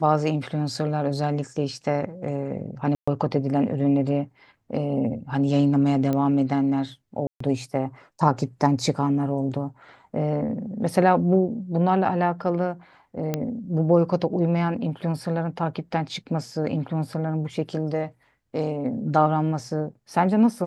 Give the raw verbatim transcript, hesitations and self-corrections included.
bazı influencer'lar özellikle işte e, hani boykot edilen ürünleri e, hani yayınlamaya devam edenler oldu, işte takipten çıkanlar oldu. E, mesela bu bunlarla alakalı e, bu boykota uymayan influencer'ların takipten çıkması, influencer'ların bu şekilde e, davranması sence nasıl?